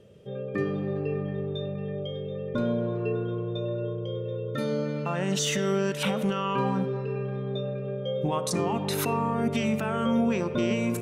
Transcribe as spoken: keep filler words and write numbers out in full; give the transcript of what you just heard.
I should have known what's not forgiven will give